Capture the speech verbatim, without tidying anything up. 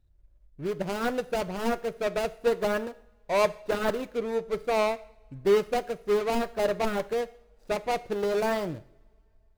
विधानसभाक सदस्यगण औपचारिक रूप सँ देशक सेवा करबाक शपथ लेलनि।